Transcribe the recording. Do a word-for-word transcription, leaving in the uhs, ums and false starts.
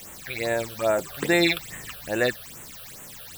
Yeah, but today, I let